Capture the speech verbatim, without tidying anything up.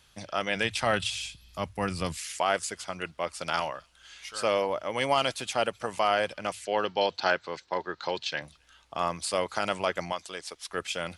I mean, they charge upwards of five, six hundred bucks an hour. Sure. So and we wanted to try to provide an affordable type of poker coaching. Um, so kind of like a monthly subscription.